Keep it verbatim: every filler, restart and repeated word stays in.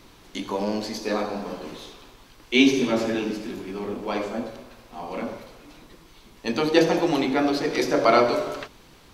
y con un sistema con Pro-Tools. Este va a ser el distribuidor Wi-Fi ahora. Entonces ya están comunicándose este aparato